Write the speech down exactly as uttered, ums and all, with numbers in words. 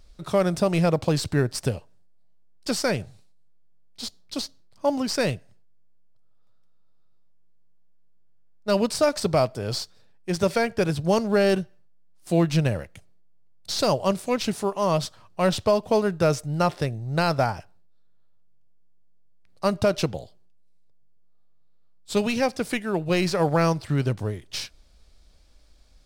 a card and tell me how to play Spirit still. Just saying. Just, just humbly saying. Now, what sucks about this is the fact that it's one red for generic. So, unfortunately for us, our Spell Queller does nothing. Nada. Untouchable. So we have to figure ways around through the breach.